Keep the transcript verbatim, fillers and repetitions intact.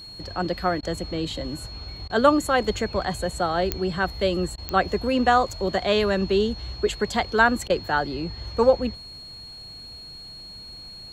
under current designations. Alongside the triple S S I, we have things like the Green Belt or the A O M B, which protect landscape value, but what we